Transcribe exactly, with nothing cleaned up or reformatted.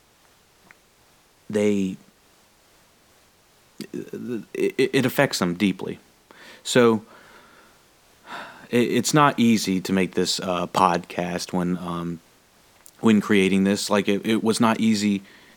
they it, it affects them deeply. So it, it's not easy to make this uh, podcast when um, when creating this. Like it, it was not easy